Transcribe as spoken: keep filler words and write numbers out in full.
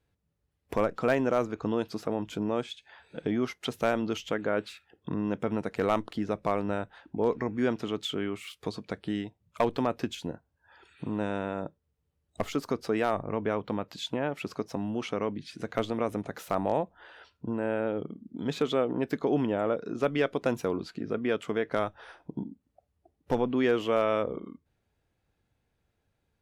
Kolejny raz wykonując tą samą czynność już przestałem dostrzegać pewne takie lampki zapalne, bo robiłem te rzeczy już w sposób taki automatyczny. A wszystko, co ja robię automatycznie, wszystko, co muszę robić za każdym razem tak samo, myślę, że nie tylko u mnie, ale zabija potencjał ludzki, zabija człowieka, powoduje, że